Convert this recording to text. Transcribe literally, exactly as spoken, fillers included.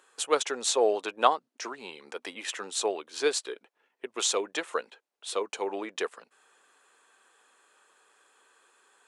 This Western soul did not dream that the Eastern soul existed. It was so different, so totally different.